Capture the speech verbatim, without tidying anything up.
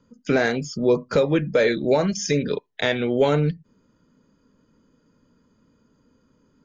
flanks were covered by one single and one